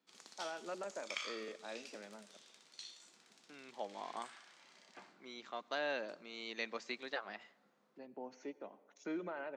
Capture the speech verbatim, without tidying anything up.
แล้วนอกจากแบบเอไอเล่นเกมอะไรบ้างครับอืมผมอ๋อมีเคาน์เตอร์มีเรนโบว์ซิกรู้จักไหมเรนโบว์ซิกเหรอซื้อมานะ